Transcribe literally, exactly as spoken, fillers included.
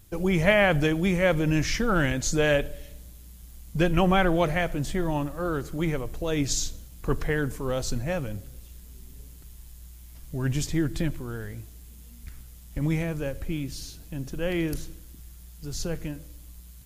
that we have, that we have an assurance that, that no matter what happens here on earth, we have a place prepared for us in heaven. We're just here temporary. And we have that peace. And today is the second